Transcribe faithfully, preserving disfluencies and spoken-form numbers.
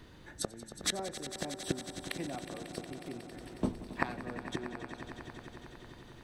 So he tries to attempt to kidnap her so he can have her do